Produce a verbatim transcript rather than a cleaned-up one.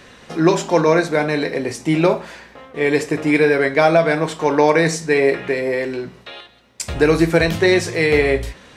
Los colores, vean el, el estilo, el, este tigre de Bengala, vean los colores de, de, el, de los diferentes eh,